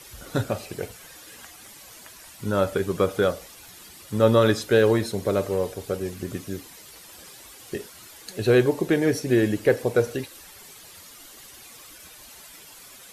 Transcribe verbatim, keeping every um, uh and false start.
Non, ça il faut pas faire. Non, non, les super-héros ils sont pas là pour, pour faire des, des bêtises. Et j'avais beaucoup aimé aussi les, les quatre fantastiques.